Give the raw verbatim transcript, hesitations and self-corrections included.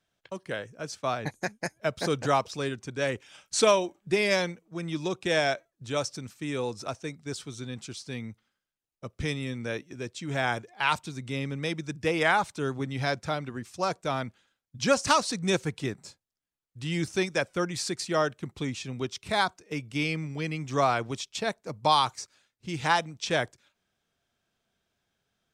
Okay, that's fine. Episode drops later today. So, Dan, when you look at Justin Fields, I think this was an interesting opinion that that you had after the game and maybe the day after when you had time to reflect on just how significant do you think that thirty-six-yard completion, which capped a game-winning drive, which checked a box he hadn't checked.